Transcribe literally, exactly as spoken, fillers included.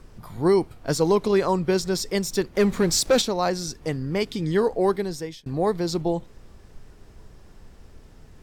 Group. As a locally owned business, Instant Imprint specializes in making your organization more visible